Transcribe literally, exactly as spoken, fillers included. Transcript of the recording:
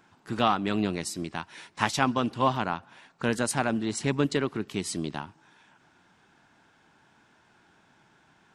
그가 명령했습니다. 다시 한 번 더 하라. 그러자 사람들이 세 번째로 그렇게 했습니다.